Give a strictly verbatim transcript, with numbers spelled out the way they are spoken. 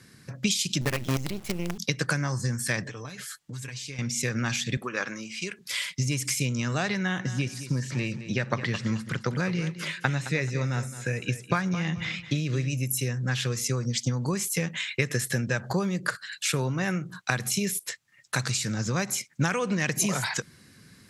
Подписчики, дорогие зрители, это канал The Insider Life. Возвращаемся в наш регулярный эфир. Здесь Ксения Ларина, здесь, в смысле, я по-прежнему в Португалии, а на связи у нас Испания. И вы видите нашего сегодняшнего гостя. Это стендап-комик, шоумен, артист, как еще назвать? Народный артист